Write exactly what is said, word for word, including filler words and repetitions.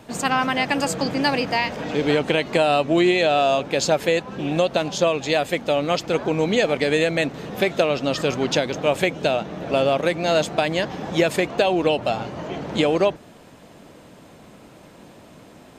Serà la manera que ens escoltin de veritat. Sí, jo crec que avui el que s'ha fet no tan sols ja afecta la nostra economia, perquè evidentment afecta les nostres butxaques, però afecta la del Regne d'Espanya i afecta Europa. I Europa